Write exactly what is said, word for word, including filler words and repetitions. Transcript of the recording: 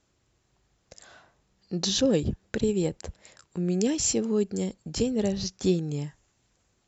джой привет у меня сегодня день рождения